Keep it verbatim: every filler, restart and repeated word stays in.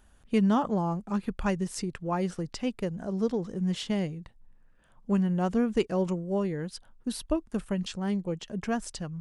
He had not long occupied the seat wisely taken a little in the shade, when another of the elder warriors, who spoke the French language, addressed him.